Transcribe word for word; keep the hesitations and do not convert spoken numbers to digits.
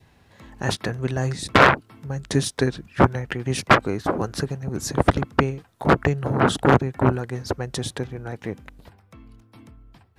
Aston Villa is two. Manchester United is two, guys. Once again, I will say Felipe Coutinho scored a goal against Manchester United.